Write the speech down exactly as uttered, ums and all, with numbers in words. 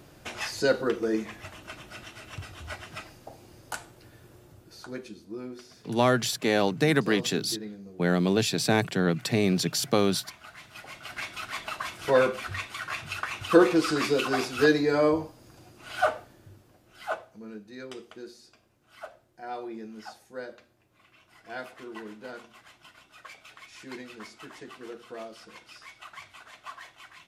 separately. The switch is loose. Large-scale data breaches, where a malicious actor obtains exposed. For purposes of this video, I'm going to deal with this owie and this fret after we're done shooting this particular process.